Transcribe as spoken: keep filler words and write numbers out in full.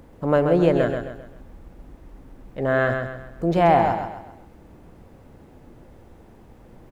ทำไมไม่เย็นอ่ะไอ้นาเพิ่งแช่